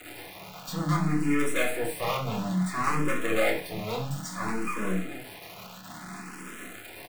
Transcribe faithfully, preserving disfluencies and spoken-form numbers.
two hundred years after farming, time that they like to make time for